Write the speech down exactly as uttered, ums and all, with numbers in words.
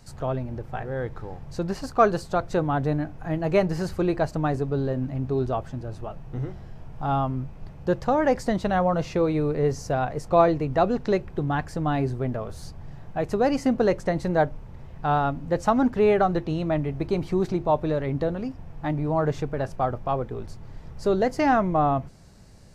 scrolling in the file. Very cool. So this is called the structure margin, and again, this is fully customizable in, in tools options as well. Mm-hmm. um, the third extension I want to show you is uh, is called the double click to maximize windows. Uh, it's a very simple extension that uh, that someone created on the team, and it became hugely popular internally, and we wanted to ship it as part of Power Tools. So let's say I'm uh,